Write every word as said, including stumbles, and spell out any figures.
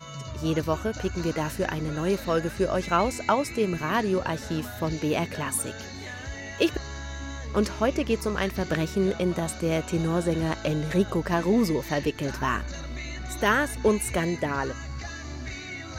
Jede Woche picken wir dafür eine neue Folge für euch raus aus dem Radioarchiv von B R Klassik. Ich bin und heute geht es um ein Verbrechen, in das der Tenorsänger Enrico Caruso verwickelt war. Stars und Skandale.